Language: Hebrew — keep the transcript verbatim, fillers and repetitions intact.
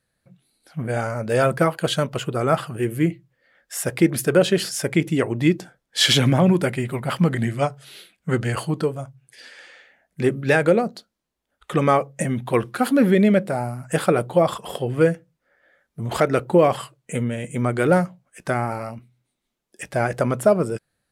והדייל קרקע שם פשוט הלך והביא שקית, מסתבר שיש שקית ייעודית, ששמרנו אותה כי היא כל כך מגניבה, ובאיכות טובה, לעגלות. כלומר, הם כל כך מבינים את ה, איך הלקוח חווה, במיוחד לקוח עם, עם עגלה, את, ה, את, ה, את המצב הזה.